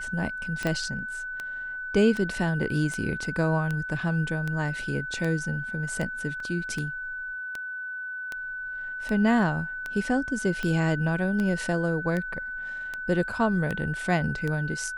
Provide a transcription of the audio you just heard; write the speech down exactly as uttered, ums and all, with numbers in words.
sixth night confessions, David found it easier to go on with the humdrum life he had chosen from a sense of duty. For now, he felt as if he had not only a fellow worker, but a comrade and friend who understood